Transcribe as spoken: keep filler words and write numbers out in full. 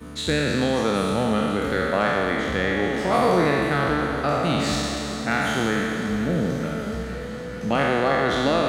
spends more than a moment with their Bible each day will probably encounter a beast, actually moon. Bible writers love